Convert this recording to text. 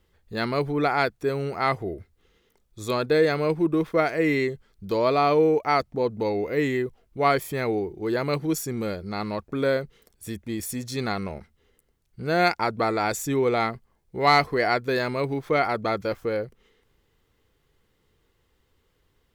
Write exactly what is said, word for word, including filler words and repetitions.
yameʋu la ate ŋu aho. Zɔ ɖe yameʋuɖoƒea eye dɔwɔlawo akpɔ gbɔ wò eye woafia wò wò yameʋu si me nànɔ kple zikpui si dzi nànɔ. Ne agba le asiwò la, woaxɔe ade yameʋu ƒe agbadeƒe.